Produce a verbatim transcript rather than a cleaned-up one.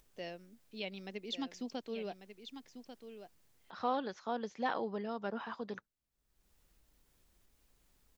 يعني ما تبقيش مكسوفة طول الوقت. ما تبقيش مكسوفة طول الوقت خالص خالص. لا، واللي هو بروح اخد